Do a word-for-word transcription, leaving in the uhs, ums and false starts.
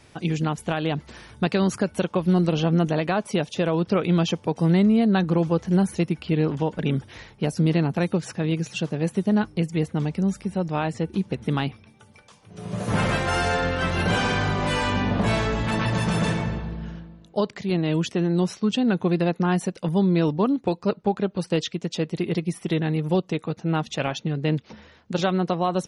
Južna Австралија. Македонска црковно-државна делегација вчера утро имаше поклонение на гробот на Свети Кирил во Рим. Јас сум Ирена Трајковска, вие ги слушате вестите на Ес Би Ес на македонски за дваесет и пети мај. Откриен е уште еден нов случај на ковид деветнаесет во Мелбурн покрај постечките четири регистрирани во текот на вчерашниот ден. Државната влада